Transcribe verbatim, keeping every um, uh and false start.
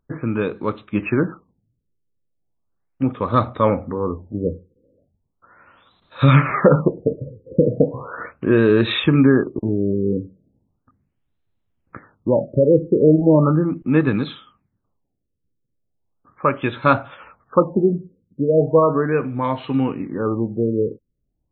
Neresinde vakit geçirir? Mutfağı. Ha, tamam, doğru. Güzel. Ee, şimdi e, ya parası olmayana ne ne denir? Fakir. Ha, fakirin biraz daha böyle masumu, yani böyle